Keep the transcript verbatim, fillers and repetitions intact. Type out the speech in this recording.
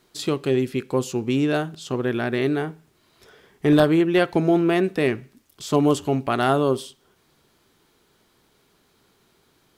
que edificó su vida sobre la arena. En la Biblia comúnmente somos comparados